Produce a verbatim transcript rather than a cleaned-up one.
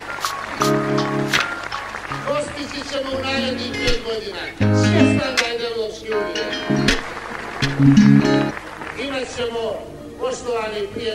Kostići ćemo u narednih pet godina sve standarde Evropske unije. Imat ćemo, poštovani prijatelji,